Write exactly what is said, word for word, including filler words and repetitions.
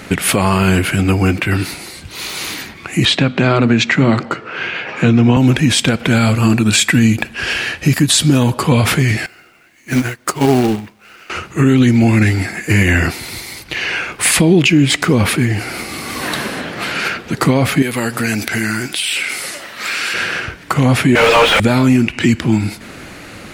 At five in the winter, he stepped out of his truck, and the moment he stepped out onto the street, he could smell coffee in that cold, early morning air. Folgers coffee, the coffee of our grandparents, coffee of those valiant people